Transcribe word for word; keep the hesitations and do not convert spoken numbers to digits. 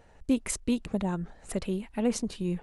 Speak, speak, madame, said he, I listen to you.